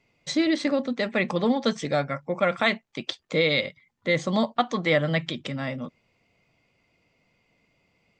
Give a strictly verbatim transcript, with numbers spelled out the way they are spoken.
教える仕事ってやっぱり子供たちが学校から帰ってきて、で、その後でやらなきゃいけないの